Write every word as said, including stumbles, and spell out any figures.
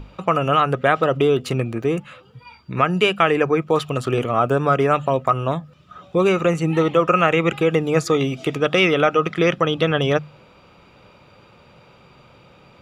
பண்ணனால அந்த பேப்பர் அப்படியே வச்சுன்னு இருந்தது. மண்டே காலையில் போய் போஸ்ட் பண்ண சொல்லியிருக்காங்க. அதே மாதிரி தான் பண்ணோம். ஓகே ஃப்ரெண்ட்ஸ், இந்த டவுட்டரை நிறைய பேர் கேட்டிருந்தீங்க. ஸோ கிட்டத்தட்ட இது எல்லா டவுட்டும் கிளியர் பண்ணிட்டேன்னு நினைக்கிறேன்.